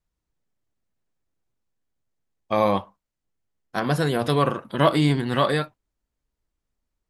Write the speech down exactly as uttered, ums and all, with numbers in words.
اه. عامة يعتبر رأيي من رأيك.